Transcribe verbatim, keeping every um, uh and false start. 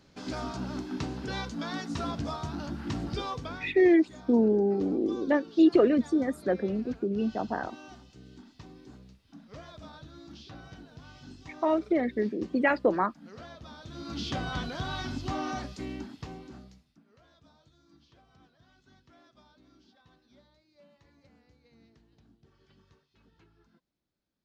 是属那一九六七年死的，肯定不属于印象派啊。超现实主义，毕加索吗？